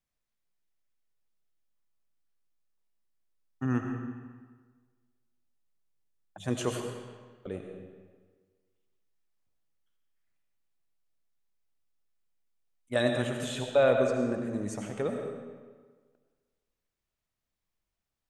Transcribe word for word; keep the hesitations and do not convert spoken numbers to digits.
مم. عشان تشوفها ليه؟ يعني انت ما شفتش ولا جزء من الانمي صح كده؟